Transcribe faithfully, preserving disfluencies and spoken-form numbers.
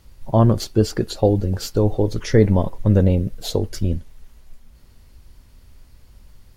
Arnott's Biscuits Holdings still holds a trademark on the name Saltine.